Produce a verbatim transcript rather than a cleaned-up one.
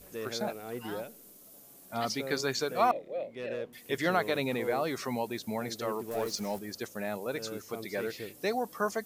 they had an idea. Uh, because so they said, they oh, well, if you're not getting any value from all these Morningstar reports and all these different analytics we've put together, they were perfect